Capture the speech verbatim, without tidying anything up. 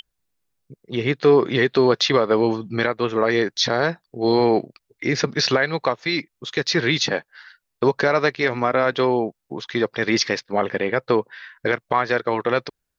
यही तो यही तो अच्छी बात है। वो मेरा दोस्त बड़ा ही अच्छा है वो। ये सब इस लाइन में काफी उसकी अच्छी रीच है। तो वो कह रहा था कि हमारा जो उसकी अपने रीच का इस्तेमाल करेगा, तो अगर पाँच हजार का होटल है तो